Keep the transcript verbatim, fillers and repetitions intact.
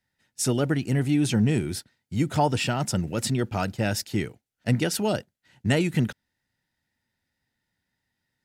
Celebrity interviews or news, you call the shots on what's in your podcast queue. And guess what? Now you can